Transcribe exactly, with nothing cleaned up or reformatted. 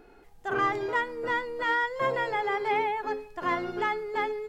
Tra-la-la-la-la-la-la-la-la-la, tra-la-la-la.